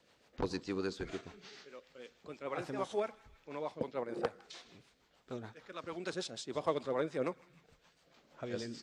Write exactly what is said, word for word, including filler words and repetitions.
positivo de su equipo. Pero eh, ¿contra Valencia va a jugar o no va a jugar contra Valencia? Perdona. Es que la pregunta es esa, si va a jugar contra Valencia o no. Javier,